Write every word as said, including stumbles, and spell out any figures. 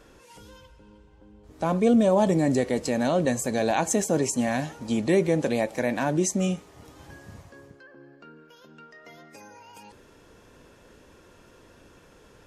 Tampil mewah dengan jaket Chanel dan segala aksesorisnya, G-Dragon terlihat keren abis nih.